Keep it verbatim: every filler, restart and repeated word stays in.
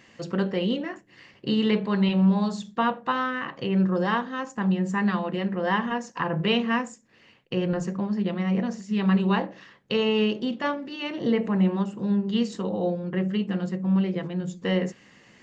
dos proteínas y le ponemos papa en rodajas, también zanahoria en rodajas, arvejas, eh, no sé cómo se llaman allá, no sé si se llaman igual, eh, y también le ponemos un guiso o un refrito, no sé cómo le llamen ustedes.